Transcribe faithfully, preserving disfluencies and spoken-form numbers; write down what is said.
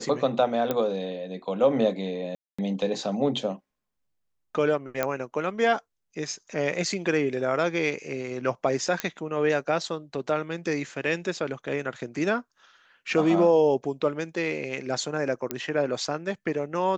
Después contame algo de, de Colombia que me interesa mucho. Colombia, bueno, Colombia es, eh, es increíble. La verdad que eh, los paisajes que uno ve acá son totalmente diferentes a los que hay en Argentina. Yo Ajá. vivo puntualmente en la zona de la cordillera de los Andes, pero no